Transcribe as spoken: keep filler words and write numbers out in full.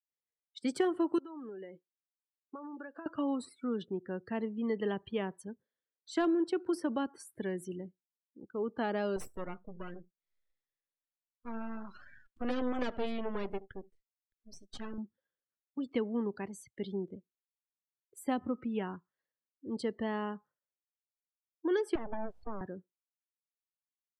Știi ce am făcut, domnule? M-am îmbrăcat ca o slujnică care vine de la piață și am început să bat străzile, în căutarea ăstora cu bani. Ah, puneam mâna pe ei numai decât. Îmi ziceam, uite unul care se prinde. Se apropia, începea, bună ziua, afară.